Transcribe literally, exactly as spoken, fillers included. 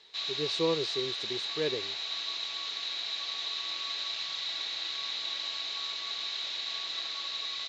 The disorder seems to be spreading.